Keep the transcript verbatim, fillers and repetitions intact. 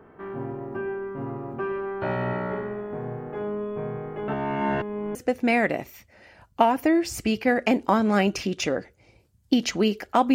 Elizabeth Meredith, author, speaker, and online teacher. Each week, I'll be